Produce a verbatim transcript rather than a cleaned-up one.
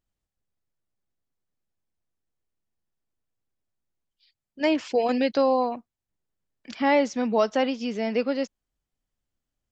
नहीं, फोन में तो है, इसमें बहुत सारी चीजें हैं, देखो जैसे